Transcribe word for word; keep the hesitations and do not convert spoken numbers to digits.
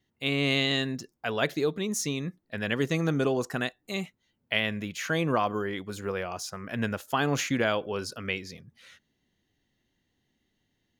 And I liked the opening scene, and then everything in the middle was kind of eh. And the train robbery was really awesome. And then the final shootout was amazing.